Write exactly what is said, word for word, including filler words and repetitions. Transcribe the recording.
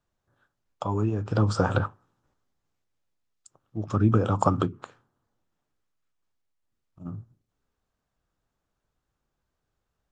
قوية كده وسهلة وقريبة إلى قلبك. مم.